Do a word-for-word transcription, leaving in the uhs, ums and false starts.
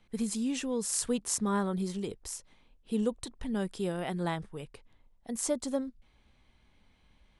With his usual sweet smile on his lips, he looked at Pinocchio and Lampwick, and said to them,